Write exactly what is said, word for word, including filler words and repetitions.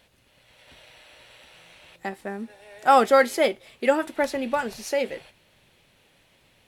F M. Oh, it's already saved. You don't have to press any buttons to save it.